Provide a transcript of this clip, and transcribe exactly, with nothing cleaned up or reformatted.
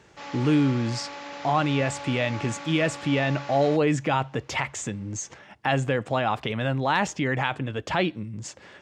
lose on E S P N because E S P N always got the Texans as their playoff game. And then last year it happened to the Titans.